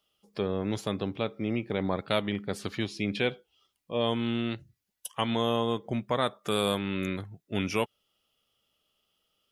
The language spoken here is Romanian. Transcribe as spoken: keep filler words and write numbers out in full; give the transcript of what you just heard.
nu s-a întâmplat nimic remarcabil, ca să fiu sincer. Um, am uh, cumpărat um, un joc